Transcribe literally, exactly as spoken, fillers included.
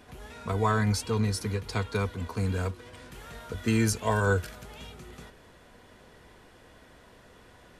My wiring still needs to get tucked up and cleaned up, but these are